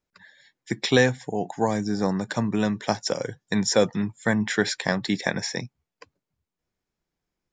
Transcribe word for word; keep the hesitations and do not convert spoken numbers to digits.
The Clear Fork rises on the Cumberland Plateau in southern Fentress County, Tennessee.